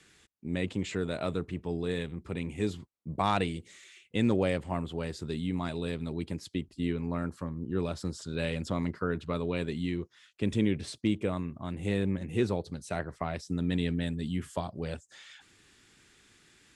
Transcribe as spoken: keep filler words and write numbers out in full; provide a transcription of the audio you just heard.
making sure that other people live and putting his body in the way of harm's way so that you might live and that we can speak to you and learn from your lessons today. And so I'm encouraged by the way that you continue to speak on, on him and his ultimate sacrifice and the many men that you fought with.